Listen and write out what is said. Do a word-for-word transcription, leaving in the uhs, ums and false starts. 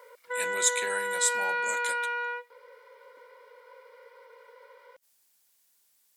and was carrying a small bucket.